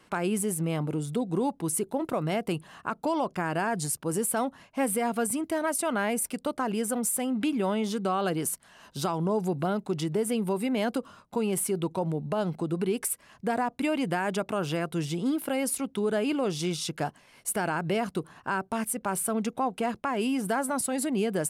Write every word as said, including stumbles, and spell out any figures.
Países membros do grupo se comprometem a colocar à disposição reservas internacionais que totalizam cem bilhões de dólares. Já o novo Banco de Desenvolvimento, conhecido como Banco do BRICS, dará prioridade a projetos de infraestrutura e logística. Estará aberto à participação de qualquer país das Nações Unidas,